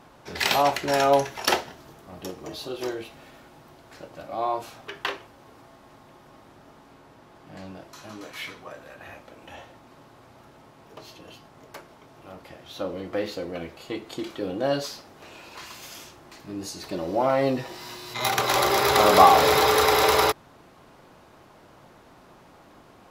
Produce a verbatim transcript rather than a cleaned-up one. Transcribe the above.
It's off now. I'll do it with my scissors. Cut that off. And I'm not sure why that happened. It's just, okay, so we basically we're going to keep, keep doing this. And this is going to wind our bottle.